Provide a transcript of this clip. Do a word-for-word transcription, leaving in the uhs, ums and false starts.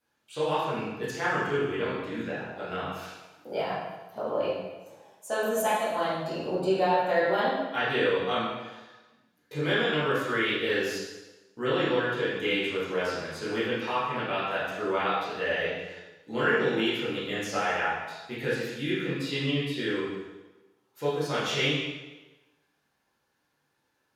So often it's counterintuitive. We don't do that enough. Yeah, totally. So the second one, do you, do you got a third one? I do. Um, commitment number three is really learn to engage with resonance. And we've been talking about that throughout today. Learning to lead from the inside out. Because if you continue to focus on change,